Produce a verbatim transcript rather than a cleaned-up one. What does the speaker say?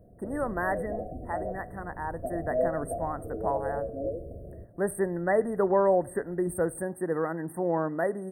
Can you imagine having that kind of attitude, that kind of response that Paul had? Listen, maybe the world shouldn't be so sensitive or uninformed. Maybe